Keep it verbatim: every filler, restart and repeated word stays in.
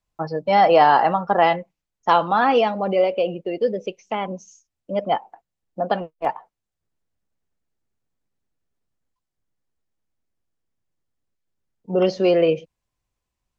Maksudnya ya emang keren. Sama yang modelnya kayak gitu itu The Sixth Sense. Ingat nggak? Nonton nggak? Bruce Willis.